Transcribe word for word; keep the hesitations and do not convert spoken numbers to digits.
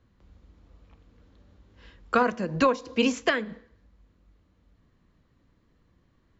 карта дождь перестань